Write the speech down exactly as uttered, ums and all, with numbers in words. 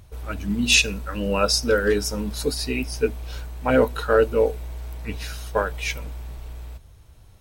Admission unless there is an associated myocardial infarction.